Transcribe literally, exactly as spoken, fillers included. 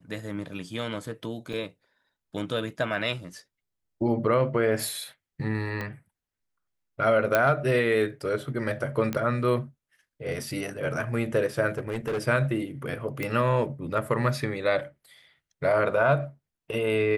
desde mi religión. No sé tú qué punto de vista manejes. Uh, bro, pues mm, la verdad de todo eso que me estás contando, eh, sí, de verdad es muy interesante, muy interesante y pues opino de una forma similar. La verdad.